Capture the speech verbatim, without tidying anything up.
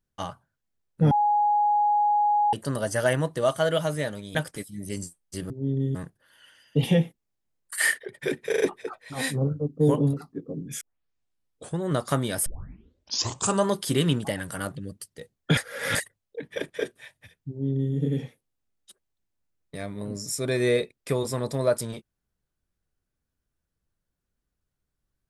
あ、うん。言っとんのがじゃがいもってわかるはずやのに、なくて全然自分。えうんー、え、な、何だとこ、思ってたんですこの中身は魚の切れ身みたいなんかなって思ってて。か？えいや、もう、それで、今日その友達に、